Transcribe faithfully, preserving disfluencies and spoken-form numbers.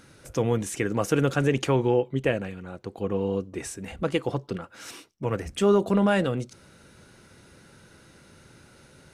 と思うんですけれど、まあ、それの完全に競合みたいなようなところですね。まあ、結構ホットなものです。ちょうどこの前の日